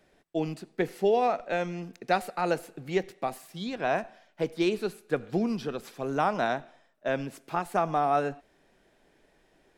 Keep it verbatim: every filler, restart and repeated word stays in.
Und bevor ähm, das alles wird passieren, hat Jesus den Wunsch oder das Verlangen, ähm, das Passamahl